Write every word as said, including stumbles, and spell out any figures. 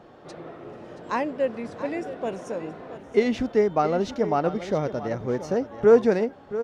and the displaced person। এই ইস্যুতে বাংলাদেশকে মানবিক সহায়তা দেওয়া হয়েছে, প্রয়োজনে